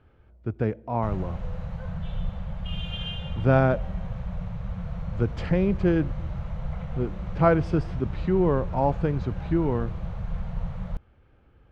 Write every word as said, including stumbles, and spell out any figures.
that they are loved. That the tainted, the, Titus says to the pure, all things are pure.